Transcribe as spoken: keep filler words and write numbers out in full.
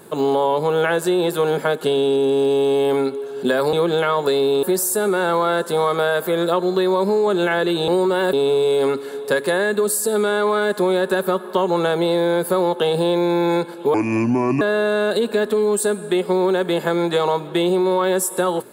الله العزيز الحكيم له العظيم في السماوات وما في الأرض وهو العليم الحكيم تكاد السماوات يتفطرن من فوقهن والملائكة يسبحون بحمد ربهم ويستغفرون